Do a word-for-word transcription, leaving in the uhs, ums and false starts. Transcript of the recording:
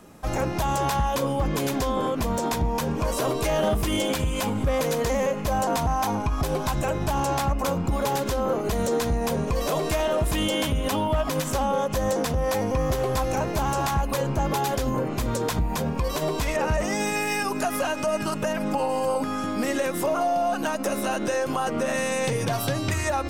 Cantar o kimono, só quero vir perereca. A cantar procuradores, eu quero vir o amizade. A cantar aguenta barulho. E aí o caçador do tempo me levou na casa de madeira. Senti a